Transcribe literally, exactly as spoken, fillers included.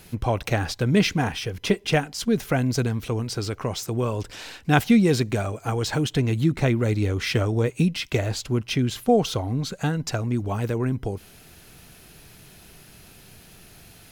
podcast, a mishmash of chit-chats with friends and influencers across the world. Now, a few years ago, I was hosting a U K radio show where each guest would choose four songs and tell me why they were important.